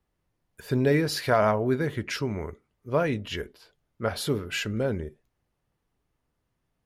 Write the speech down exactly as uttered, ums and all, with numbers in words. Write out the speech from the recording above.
Tenna-as keṛheɣ widak yettcummun, dɣa yeǧǧa-tt, meḥsub cemma-nni.